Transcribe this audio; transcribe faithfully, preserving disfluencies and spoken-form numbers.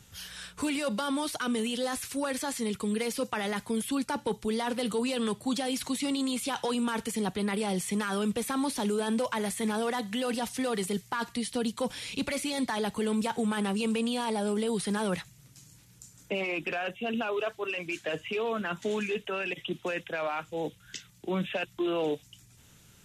Julio, vamos a medir las fuerzas en el Congreso para la consulta popular del gobierno, cuya discusión inicia hoy martes en la plenaria del Senado. Empezamos saludando a la senadora Gloria Flores, del Pacto Histórico y presidenta de la Colombia Humana. Bienvenida a la W, senadora. Eh, gracias, Laura, por la invitación, a Julio y todo el equipo de trabajo. Un saludo